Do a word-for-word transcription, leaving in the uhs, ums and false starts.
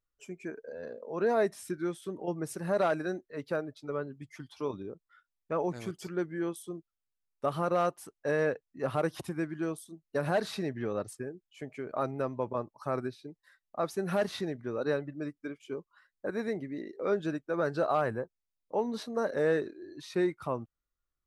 Çünkü e, oraya ait hissediyorsun. O mesela her ailenin e, kendi içinde bence bir kültürü oluyor. Ya o Evet. kültürle büyüyorsun. Daha rahat e, ya hareket edebiliyorsun. Yani her şeyini biliyorlar senin. Çünkü annen, baban, kardeşin. Abi senin her şeyini biliyorlar. Yani bilmedikleri bir şey yok. Ya dediğin gibi öncelikle bence aile. Onun dışında e, şey kalmış.